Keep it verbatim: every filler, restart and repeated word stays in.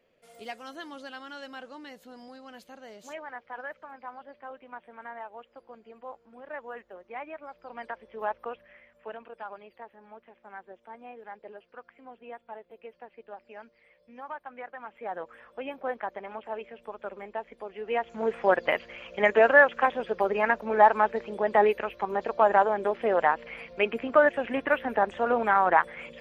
Y la conocemos de la mano de Mar Gómez. Muy buenas tardes. Muy buenas tardes. Comenzamos esta última semana de agosto con tiempo muy revuelto. Ya ayer las tormentas y chubascos fueron protagonistas en muchas zonas de España y durante los próximos días parece que esta situación no va a cambiar demasiado. Hoy en Cuenca tenemos avisos por tormentas y por lluvias muy fuertes. En el peor de los casos se podrían acumular más de cincuenta litros por metro cuadrado en doce horas, veinticinco de esos litros en tan solo una hora.